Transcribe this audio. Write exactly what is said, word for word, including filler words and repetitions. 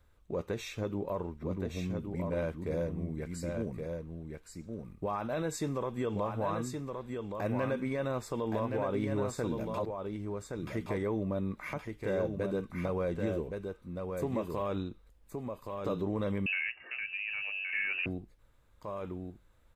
وتشهد أرجلهم بما كانوا يكسبون. وعن أنس رضي الله عنه أن نبينا صلى الله عليه وسلم ضحك يوما حتى بدت نواجذه ثم قال: تدرون مما قالوا؟